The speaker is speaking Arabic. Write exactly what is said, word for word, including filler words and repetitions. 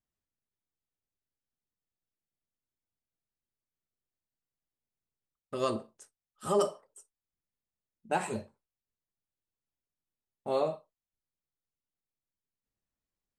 غلط. غلط. نحلة. اه.